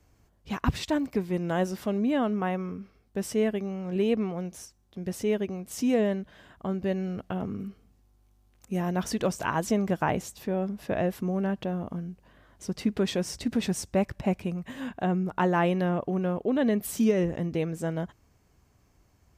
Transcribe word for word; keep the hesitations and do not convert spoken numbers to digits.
ja, Abstand gewinnen, also von mir und meinem bisherigen Leben und den bisherigen Zielen und bin ähm, ja nach Südostasien gereist für, für elf Monate und so typisches, typisches Backpacking, ähm, alleine, ohne, ohne ein Ziel in dem Sinne.